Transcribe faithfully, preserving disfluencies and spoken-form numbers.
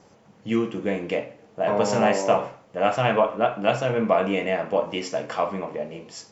you to go and get like a personalized stuff the last time I bought last last time I went Bali and then I bought this like carving of their names